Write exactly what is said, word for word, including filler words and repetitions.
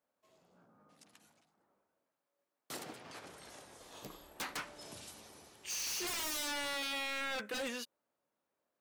Shit! Guys,